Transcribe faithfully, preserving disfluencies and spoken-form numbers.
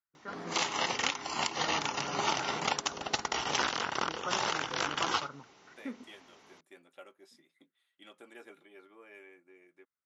Te entiendo, te entiendo, claro que sí. Y no tendrías el riesgo de, de, de